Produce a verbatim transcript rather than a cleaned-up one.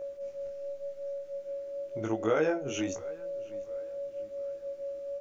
другая жизнь